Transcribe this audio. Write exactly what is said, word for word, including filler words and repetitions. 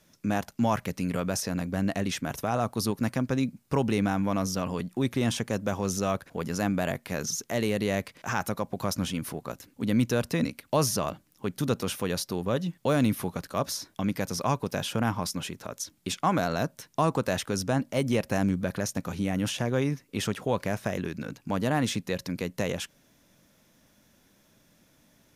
mert marketingről beszélnek benne elismert vállalkozók, nekem pedig problémám van azzal, hogy új klienseket behozzak, hogy az emberekhez elérjek, hátra kapok hasznos infókat. Ugye mi történik? Azzal, hogy tudatos fogyasztó vagy, olyan infókat kapsz, amiket az alkotás során hasznosíthatsz. És amellett alkotás közben egyértelműbbek lesznek a hiányosságaid, és hogy hol kell fejlődnöd. Magyarán is itt értünk egy teljes